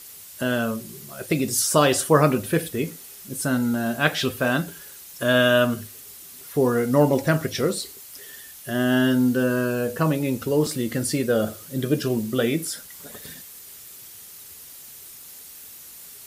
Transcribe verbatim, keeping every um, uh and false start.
um, I think it's size four hundred fifty. It's an uh, axial fan um, for normal temperatures. And uh, coming in closely, you can see the individual blades.